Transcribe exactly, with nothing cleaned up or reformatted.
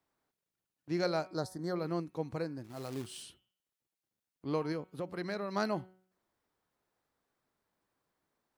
Diga, la, las tinieblas no comprenden a la luz. Gloria a Dios. Eso primero, hermano.